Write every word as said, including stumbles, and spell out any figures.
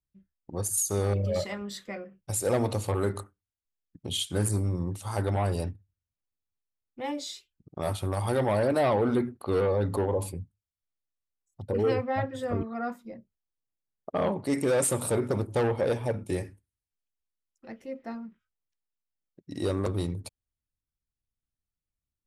بس ما آه، عنديش اي مشكلة. أسئلة متفرقة، مش لازم في حاجة معينة. ماشي. عشان لو حاجة معينة هقول لك آه، الجغرافيا، انا هتقول بحب جغرافيا. اه اوكي كده، اصلا الخريطة بتتوه اي حد يعني. اكيد طبعا. يلا بينا.